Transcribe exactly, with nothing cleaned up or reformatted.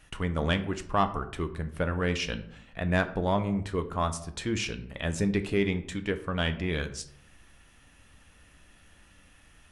between the language proper to a confederation and that belonging to a constitution, as indicating two different ideas.